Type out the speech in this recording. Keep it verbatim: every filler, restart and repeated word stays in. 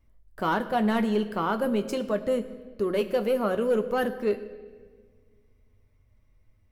Car கண்ணாடியில் காகம் எச்சில் பட்டு துடைக்கவே அருவருப்பா இருக்கு.